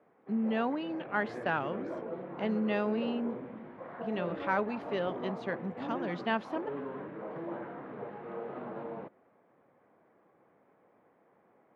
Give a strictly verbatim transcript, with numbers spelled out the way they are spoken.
Knowing ourselves and knowing, you know, how we feel in certain colors. Now, if somebody